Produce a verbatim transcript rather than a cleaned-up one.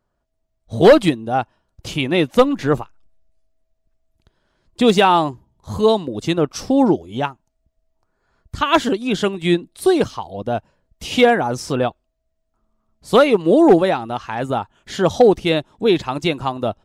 活菌的体内增殖法，就像喝母亲的初乳一样，它是益生菌最好的天然饲料。所以母乳喂养的孩子是后天胃肠健康的